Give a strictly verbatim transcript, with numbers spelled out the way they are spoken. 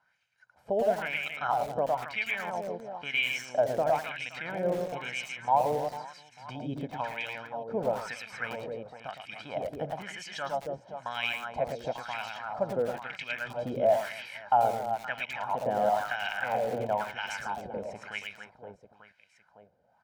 folder name uh, from materials, it is uh, starting in materials, it is models, D E tutorial, corrosive grade.ptf. And this is just my texture file converted to a P D F um, that we talked about, uh, you know, last week, basically.